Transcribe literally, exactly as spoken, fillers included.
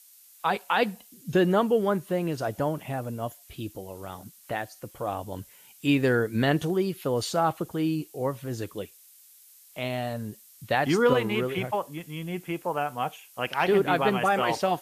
I, I, the number one thing is I don't have enough people around. That's the problem, either mentally, philosophically, or physically. And that's you really need really people. You, you need people that much. Like I Dude, can be I've by been myself. by myself